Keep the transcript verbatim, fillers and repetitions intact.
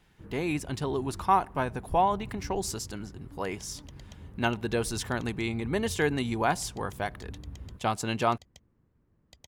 days until it was caught by the quality control systems in place. None of the doses currently being administered in the U S were affected. Johnson and Johnson